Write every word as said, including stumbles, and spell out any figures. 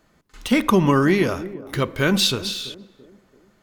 Tecomaria capensis.